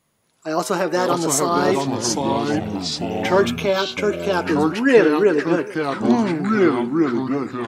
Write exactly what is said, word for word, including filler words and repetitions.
I also have that, also on, the have that on the side. Church cap. Church cap is really, really good. Mm. Really, really good.